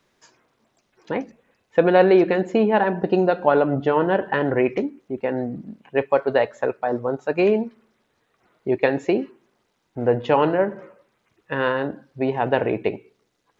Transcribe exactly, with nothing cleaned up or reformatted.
right? Similarly, you can see here I'm picking the column genre and rating. You can refer to the Excel file once again. You can see the genre and we have the rating.